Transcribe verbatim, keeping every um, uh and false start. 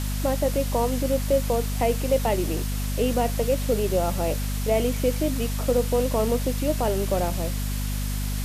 বাঁচাতে কম দূরত্বের পথ সাইকেলে পাড়ি দিন, এই বার্তাকে ছড়িয়ে দেওয়া হয়। র্যালি শেষে বৃক্ষরোপণ কর্মসূচিও পালন করা হয়।